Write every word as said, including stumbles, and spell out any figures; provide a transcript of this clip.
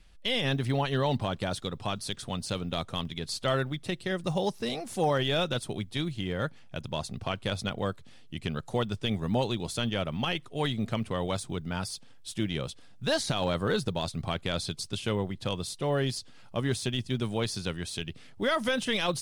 And if you want your own podcast, go to pod six one seven dot com to get started. We take care of the whole thing for you. That's what we do here at the Boston Podcast Network. You can record the thing remotely. We'll send you out a mic, or you can come to our Westwood, Mass studios. This, however, is the Boston Podcast. It's the show where we tell the stories of your city through the voices of your city. We are venturing out